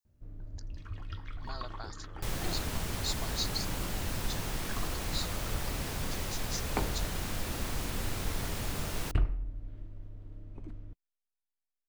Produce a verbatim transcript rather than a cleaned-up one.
Malabath is among the spices that are generally produced in